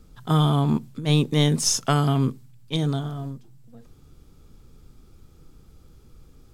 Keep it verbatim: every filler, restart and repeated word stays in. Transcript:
um, maintenance um, in um,